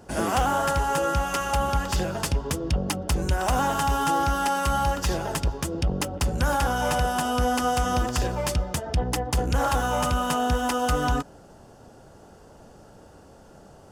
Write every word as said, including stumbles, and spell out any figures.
Naacha, naacha, naacha, naacha.